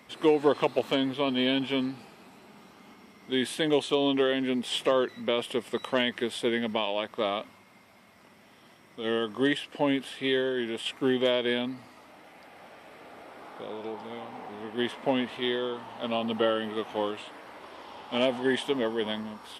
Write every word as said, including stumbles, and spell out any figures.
Let's go over a couple things on the engine. These single cylinder engines start best if the crank is sitting about like that. There are grease points here, you just screw that in. That little there. There's a grease point here and on the bearings, of course. And I've greased them, everything. It's